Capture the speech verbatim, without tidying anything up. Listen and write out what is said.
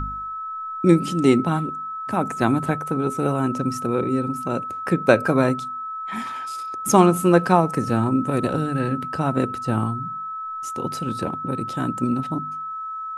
Mümkün değil. Ben kalkacağım yatakta biraz oyalanacağım işte böyle yarım saat, kırk dakika belki. Sonrasında kalkacağım böyle ağır ağır bir kahve yapacağım. İşte oturacağım böyle kendimle falan.